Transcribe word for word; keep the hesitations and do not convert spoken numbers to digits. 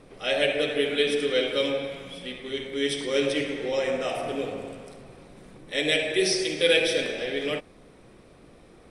I had the privilege to welcome Shri Piyush Goyal ji to Goa in the afternoon. And at this interaction, I will not